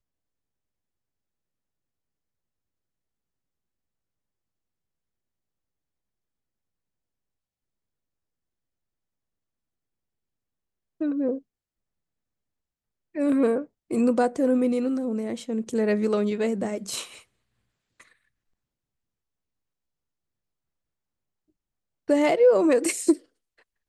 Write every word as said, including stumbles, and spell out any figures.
Uhum. Uhum. E não bateu no menino, não, né? Achando que ele era vilão de verdade. Sério? Oh, meu Deus.